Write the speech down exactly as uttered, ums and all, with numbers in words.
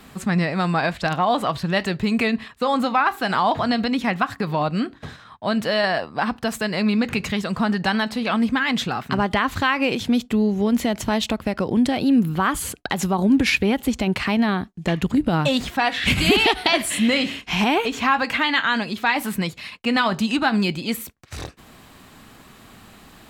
muss man ja immer mal öfter raus, auf Toilette, pinkeln. So und so war es dann auch. Und dann bin ich halt wach geworden. Und äh, habe das dann irgendwie mitgekriegt und konnte dann natürlich auch nicht mehr einschlafen. Aber da frage ich mich, du wohnst ja zwei Stockwerke unter ihm. Was, also warum beschwert sich denn keiner darüber? Ich verstehe es nicht. Hä? Ich habe keine Ahnung, ich weiß es nicht. Genau, die über mir, die ist